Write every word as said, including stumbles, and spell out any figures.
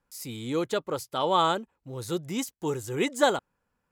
C. E. ओ. च्या प्रस्तावान म्हजो दीस पर्जळीत जाला.